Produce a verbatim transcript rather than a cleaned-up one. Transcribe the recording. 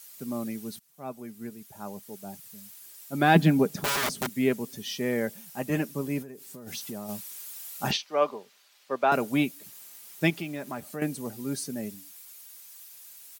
testimony was probably really powerful back then. Imagine what Thomas would be able to share. I didn't believe it at first, y'all. I struggled for about a week, thinking that my friends were hallucinating.